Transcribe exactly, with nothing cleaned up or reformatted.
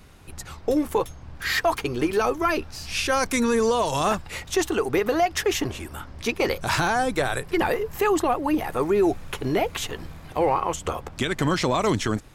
All for shockingly low rates. Shockingly low, huh? Just a little bit of electrician humour. Do you get it? I got it. You know, it feels like we have a real connection. All right, I'll stop. Get a Commercial Auto Insurance.